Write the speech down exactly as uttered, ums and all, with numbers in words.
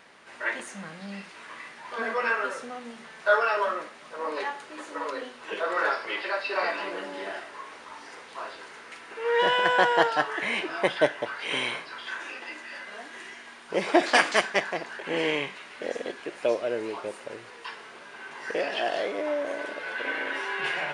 Kiss mommy. Kiss mommy. Yeah, kiss mommy. Ketawa orang ni kata. Ya, ya.